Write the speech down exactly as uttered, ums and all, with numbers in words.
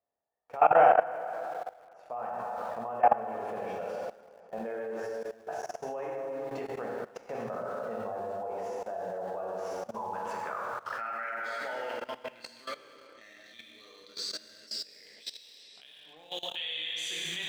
Conrad, it's fine. Come on down, we need to finish this. And there is a slightly different timbre in my voice than there was moments ago. Conrad will swallow a lump in his throat, and he will descend the stairs. I roll a significant